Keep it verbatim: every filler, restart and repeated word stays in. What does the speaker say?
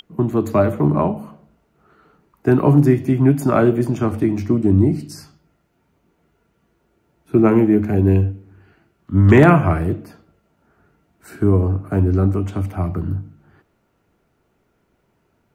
und Verzweiflung auch. Denn offensichtlich nützen alle wissenschaftlichen Studien nichts, solange wir keine Mehrheit für eine Landwirtschaft haben,